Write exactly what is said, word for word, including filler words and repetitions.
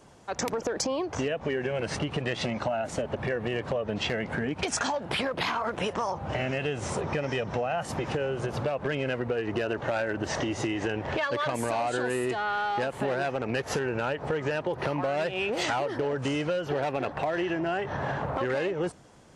October thirteenth? Yep, we were doing a ski conditioning class at the Pure Vita Club in Cherry Creek. It's called Pure Power, people. And it is going to be a blast because it's about bringing everybody together prior to the ski season. Yeah, the a lot camaraderie. Of social stuff. Yep, we're having a mixer tonight, for example. Come party. by. Outdoor Divas. We're having a party tonight. Okay. You ready? Let's